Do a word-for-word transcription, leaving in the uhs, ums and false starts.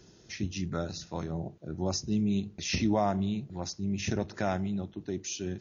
siedzibę swoją własnymi siłami, własnymi środkami. No tutaj przy